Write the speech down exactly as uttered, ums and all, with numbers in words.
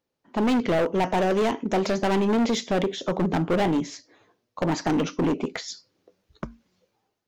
També inclou la paròdia dels esdeveniments històrics o contemporanis, com escàndols polítics.